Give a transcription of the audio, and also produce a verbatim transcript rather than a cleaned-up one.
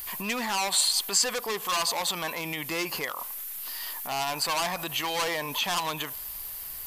New house, specifically for us, also meant a new daycare. Uh, and so I had the joy and challenge of